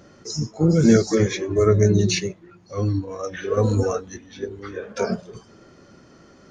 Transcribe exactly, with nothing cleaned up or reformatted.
Umukobwa ntiyakoresheje imbaraga nyinshi nka bamwe mu bahanzi bamubanjirije muri iri rushanwa.